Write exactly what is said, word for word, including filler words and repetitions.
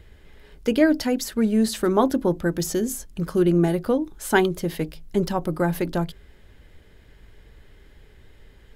Daguerreotypes were used for multiple purposes, including medical, scientific, and topographic documents.